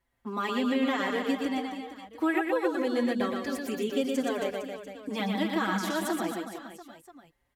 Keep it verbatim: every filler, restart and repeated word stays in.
മയമ്മയുടെ ആരോഗ്യത്തിന് കുഴപ്പമൊന്നുമില്ലെന്ന് ഡോക്ടർ സ്ഥിരീകരിച്ചതോടെ ഞങ്ങൾക്ക് ആശ്വാസമായി.